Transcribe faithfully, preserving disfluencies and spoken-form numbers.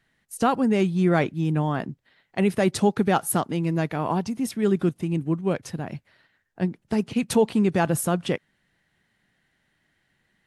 Start when they're year eight, year nine. And if they talk about something and they go, oh, I did this really good thing in woodwork today, and they keep talking about a subject,